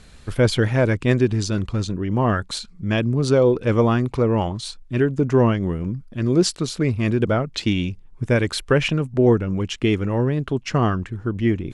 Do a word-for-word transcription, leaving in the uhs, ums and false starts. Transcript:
Professor Haddock ended his unpleasant remarks. Mademoiselle Eveline Clarence entered the drawing-room and listlessly handed about tea with that expression of boredom which gave an oriental charm to her beauty.